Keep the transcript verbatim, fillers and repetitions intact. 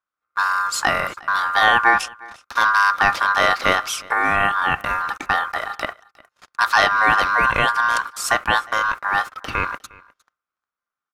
Separate